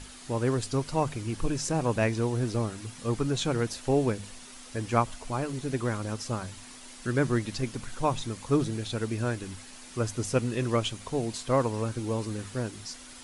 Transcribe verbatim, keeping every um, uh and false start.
While they were still talking, he put his saddlebags over his arm, opened the shutter its full width, and dropped quietly to the ground outside, remembering to take the precaution of closing the shutter behind him, lest the sudden inrush of cold startle the Leffingwells and their friends.